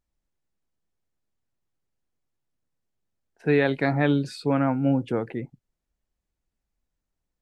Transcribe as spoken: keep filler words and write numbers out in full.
Sí, Arcángel suena mucho aquí.